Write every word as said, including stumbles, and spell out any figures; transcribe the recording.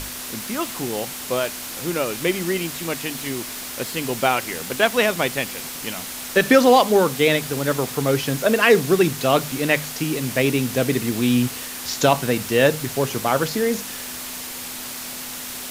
It feels cool, but who knows? Maybe reading too much into a single bout here, but definitely has my attention, you know. It feels a lot more organic than whenever promotions. I mean, I really dug the N X T invading W W E stuff that they did before Survivor Series.